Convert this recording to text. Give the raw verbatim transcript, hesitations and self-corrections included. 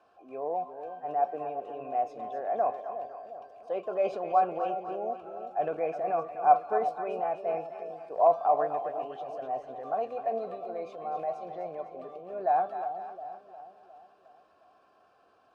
yung hanapin mo yung, yung messenger. Ano? So ito guys, yung one way to, ano guys, ano, uh, first way natin to off our notifications sa messenger. Makikita nyo dito guys yung mga messenger nyo, pindutin nyo lang.